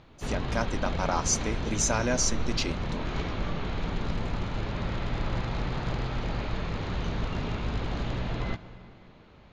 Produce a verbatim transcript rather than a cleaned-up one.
Fiancate da paraste, risale al Settecento.